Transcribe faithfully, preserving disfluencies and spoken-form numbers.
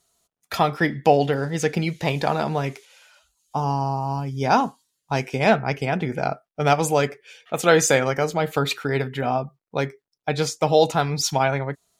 concrete boulder. He's like, can you paint on it? I'm like, uh, yeah, I can. I can do that. And that was like, that's what I was saying. Like, that was my first creative job. Like, I just, the whole time I'm smiling, I'm like,